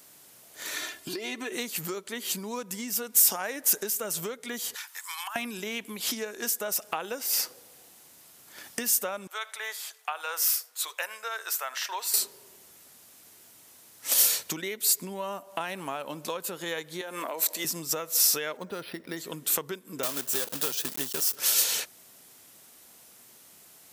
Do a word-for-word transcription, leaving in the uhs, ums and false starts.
Lebe ich wirklich nur diese Zeit? Ist das wirklich mein Leben hier? Ist das alles? Ist dann wirklich alles zu Ende? Ist dann Schluss? Du lebst nur einmal und Leute reagieren auf diesen Satz sehr unterschiedlich und verbinden damit sehr Unterschiedliches.